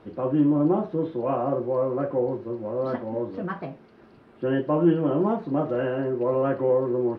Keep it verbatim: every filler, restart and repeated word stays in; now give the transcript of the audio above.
J'ai pas vu maman ce soir, voilà la cause, voilà la cause. Ce matin. Je n'ai pas vu maman ce matin, voilà la cause.